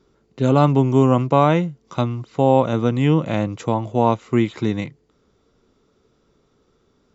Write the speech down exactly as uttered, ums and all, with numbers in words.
Jalan Bunga Rampai Camphor Avenue and Chung Hwa Free Clinic